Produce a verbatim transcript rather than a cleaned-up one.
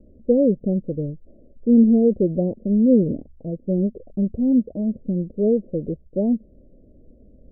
very sensitive. She inherited that from me, I think, and Tom's action drove her distress.